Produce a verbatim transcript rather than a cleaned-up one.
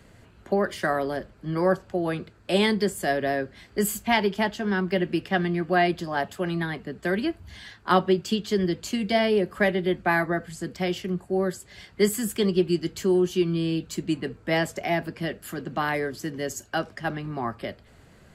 Port Charlotte, North Point, and DeSoto. This is Patty Ketchum. I'm going to be coming your way July twenty-ninth and thirtieth. I'll be teaching the two-day accredited biorepresentation course. This is going to give you the tools you need to be the best advocate for the buyers in this upcoming market.